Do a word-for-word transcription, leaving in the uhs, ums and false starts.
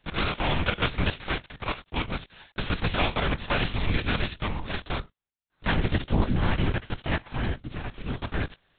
Form der Öffentlichkeit gebracht worden ist, ist es sicher auch ein Zeichen in diese Richtung heute. Danke, Viktor. Na, den Begriff der Quantentheorie